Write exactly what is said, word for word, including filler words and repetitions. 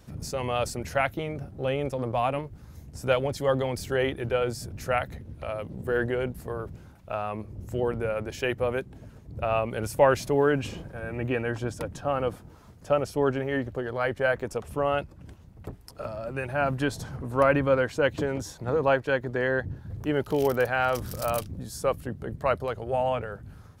some, uh, some tracking lanes on the bottom so that once you are going straight, it does track uh, very good for, um, for the, the shape of it. Um, and as far as storage, and again, there's just a ton of, ton of storage in here. You can put your life jackets up front, uh, then have just a variety of other sections, another life jacket there. Even cooler, they have uh, stuff, you could probably put like a wallet or